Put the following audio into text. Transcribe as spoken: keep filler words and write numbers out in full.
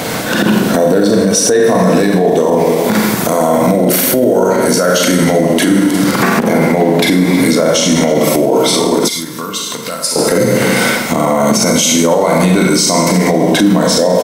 Uh, there's a mistake on the label though. Uh, mode four is actually mode two, and mode two is actually mode four, so it's reversed, but that's okay. Uh, essentially all I needed is something mode two myself.